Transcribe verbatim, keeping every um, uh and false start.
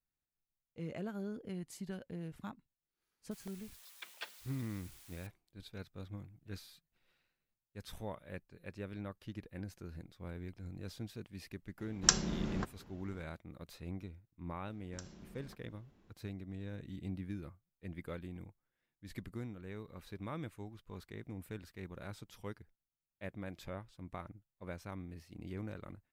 øh, allerede øh, titter øh, frem så tidligt? Hmm, ja, det er et svært spørgsmål. Jeg, jeg tror, at, at jeg vil nok kigge et andet sted hen, tror jeg i virkeligheden. Jeg synes, at vi skal begynde i, inden for skoleverdenen at tænke meget mere i fællesskaber og tænke mere i individer, end vi gør lige nu. Vi skal begynde at lave og sætte meget mere fokus på at skabe nogle fællesskaber, der er så trygge, at man tør som barn at være sammen med sine jævnaldrende,